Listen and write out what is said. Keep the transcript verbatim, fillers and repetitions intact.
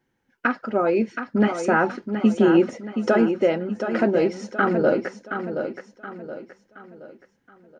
Ac roedd, nesaf, i gyd, doedd dim cynnwys amlwg, amlwg, amlwg, amlwg, amlwg.